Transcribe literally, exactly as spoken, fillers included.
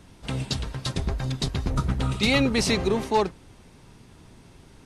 T N P S C Group four